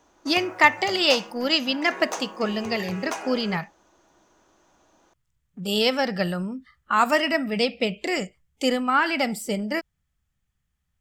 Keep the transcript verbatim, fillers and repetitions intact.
என் கட்டளையை கூறி விண்ணப்பித்துக் கொள்ளுங்கள் என்று கூறினார். தேவர்களும் அவரிடம் விடை பெற்று திருமாலிடம் சென்று